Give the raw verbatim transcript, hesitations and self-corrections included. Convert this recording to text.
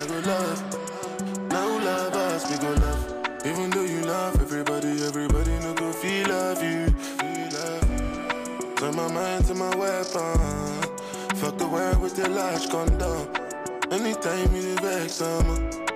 I go love, now love us, we go love. Even though you love everybody, everybody no go feel love you. Turn my mind to my weapon. Fuck the world with the large condom. Anytime you vex, I'm